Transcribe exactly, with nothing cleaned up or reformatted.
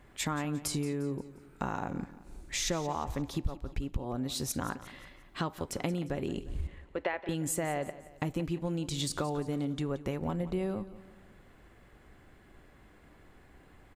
trying to um, show off and keep up with people, and it's just not helpful to anybody. With that being said, I think people need to just go within and do what they want to do.